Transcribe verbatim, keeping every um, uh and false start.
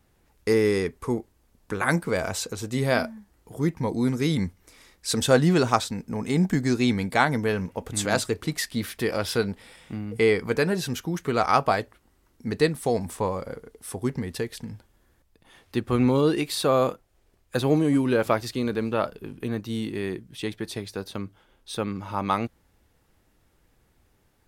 øh, på blankvers, altså de her mm. rytmer uden rim, som så alligevel har sådan nogle indbygget rim en gang imellem, og på tværs mm. replikskifte, og sådan. Mm. Øh, hvordan er det som skuespiller at arbejde med den form for, for rytme i teksten? Det er på en måde ikke så... Altså Romeo og Julie er faktisk en af dem, der en af de øh, Shakespeare-tekster, som, som har mange